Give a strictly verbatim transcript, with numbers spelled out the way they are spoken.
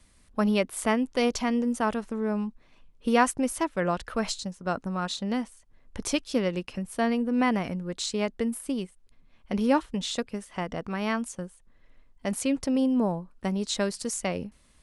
When he had sent the attendants out of the room, he asked me several odd questions about the Marchioness, particularly concerning the manner in which she had been seized, and he often shook his head at my answers, and seemed to mean more than he chose to say.